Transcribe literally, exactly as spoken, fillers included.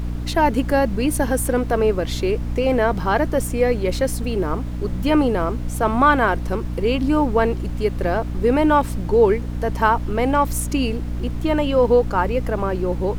द्वादशाधिक द्विसहस्रं तमे वर्षे तेन भारतस्य यशस्विनाम् उद्यमिनां सम्मानार्थं रेडियो ओन् इत्यत्र विमेन् आफ् गोल्ड् तथा मेन् आफ् स्टील् इत्यनयोः कार्यक्रमयोः